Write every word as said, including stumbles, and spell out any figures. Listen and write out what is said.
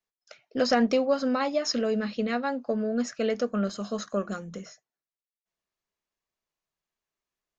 Los antiguos mayas lo imaginaban como un esqueleto con los ojos colgantes.